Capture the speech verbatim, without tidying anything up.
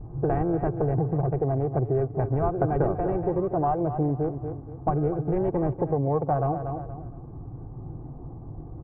Plan में पैसे लेने की बात है कि मैंने परचेज करनी है। आप इमेजिन करें कि कितनी कमाल मशीन से, और ये इसलिए नहीं कि मैं इसको प्रमोट कर रहा हूँ,